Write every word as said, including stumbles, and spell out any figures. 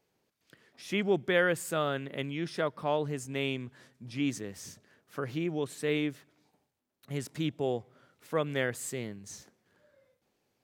She will bear a son, and you shall call his name Jesus, for he will save his people from their sins.